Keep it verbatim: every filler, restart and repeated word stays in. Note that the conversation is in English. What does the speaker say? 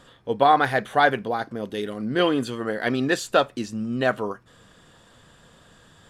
Obama had private blackmail data on millions of Americans. I mean, this stuff is never